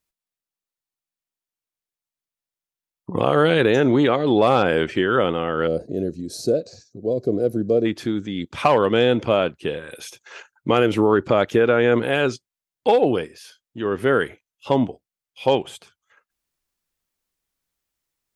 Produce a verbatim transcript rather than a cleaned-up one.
All right, and we are live here on our uh, interview set. Welcome, everybody, to the Power Man podcast. My name is Rory Paquette. I am, as always, your very humble host.